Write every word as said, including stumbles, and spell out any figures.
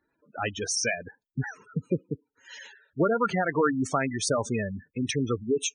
I just said. Whatever category you find yourself in, in terms of which